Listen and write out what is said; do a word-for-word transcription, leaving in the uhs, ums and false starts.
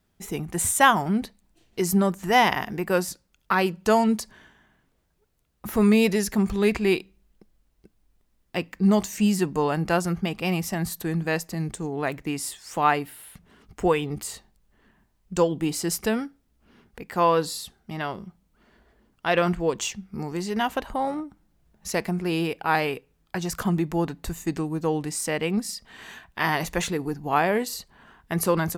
thing. The sound is not there because I don't, for me it is completely like not feasible and doesn't make any sense to invest into like this five point Dolby system because, you know, I don't watch movies enough at home. Secondly, I I just can't be bothered to fiddle with all these settings, and especially with wires and so on and so